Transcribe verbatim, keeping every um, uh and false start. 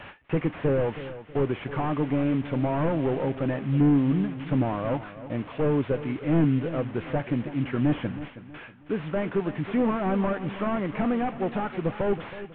Ticket sales for the Chicago game tomorrow will open at noon tomorrow and close at the end of the second intermission. This is Vancouver Consumer. I'm Martin Strong, and coming up, we'll talk to the folks